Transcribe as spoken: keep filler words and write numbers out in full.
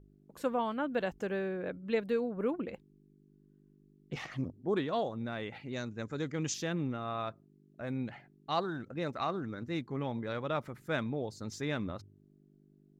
Också varnad, berättar du. Blev du orolig? Både ja och nej egentligen. För att jag kunde känna en all, rent allmänt i Colombia. Jag var där för fem år sedan senast.